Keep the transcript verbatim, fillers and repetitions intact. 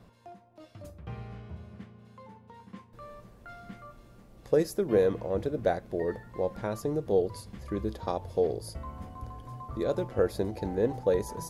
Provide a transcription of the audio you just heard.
Place the rim onto the backboard while passing the bolts through the top holes. The other person can then place a